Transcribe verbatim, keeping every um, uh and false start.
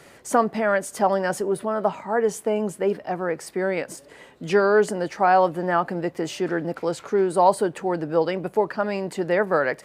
Some parents telling us it was one of the hardest things they've ever experienced. Jurors in the trial of the now convicted shooter Nikolas Cruz also toured the building before coming to their verdict.